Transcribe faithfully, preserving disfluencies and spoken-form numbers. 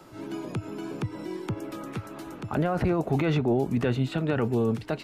안녕하세요. 고귀하시고 위대하신 시청자 여러분, 피딱지